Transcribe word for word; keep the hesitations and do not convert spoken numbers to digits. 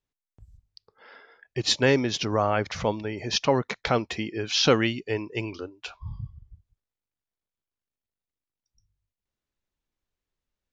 Its name is derived from the historic county of Surrey in England.